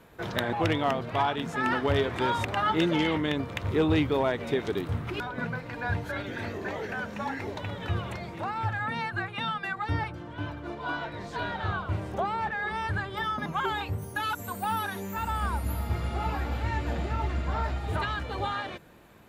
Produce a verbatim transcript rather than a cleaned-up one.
and putting our bodies in the way of this inhuman, illegal activity.